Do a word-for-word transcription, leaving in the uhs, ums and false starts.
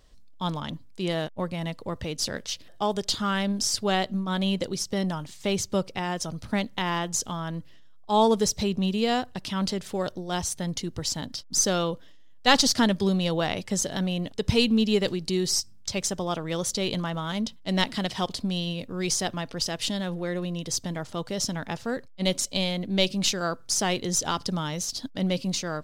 online via organic or paid search. All the time, sweat, money that we spend on Facebook ads, on print ads, on all of this paid media accounted for less than two percent. So that just kind of blew me away because, I mean, the paid media that we do takes up a lot of real estate in my mind. And that kind of helped me reset my perception of where do we need to spend our focus and our effort. And it's in making sure our site is optimized and making sure our